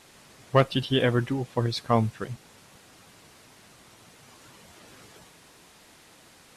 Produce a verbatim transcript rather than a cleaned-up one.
What did he ever do for his country?